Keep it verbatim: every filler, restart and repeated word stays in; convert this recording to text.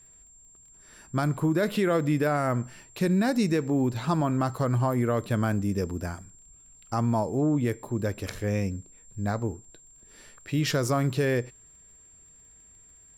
من کودکی را دیدم که ندیده بود همان مکانهایی را که من دیده بودم، اما او یک کودک خنگ نبود. پیش از آن که